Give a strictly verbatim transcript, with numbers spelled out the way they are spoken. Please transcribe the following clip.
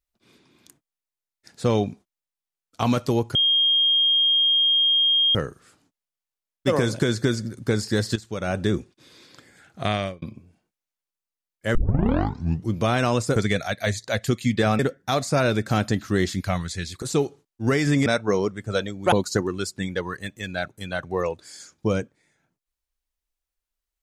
So I'm gonna throw a curve because because because because that's just what I do. Um, every, we buying all this stuff because again, I, I I took you down outside of the content creation conversation. So raising that road because I knew we folks that were listening that were in, in that in that world, but